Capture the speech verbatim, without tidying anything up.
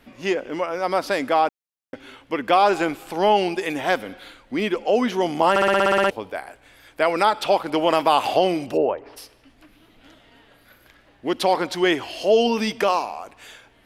He, I'm not saying God, but God is enthroned in heaven. We need to always remind ourselves of that. That we're not talking to one of our homeboys. We're talking to a holy God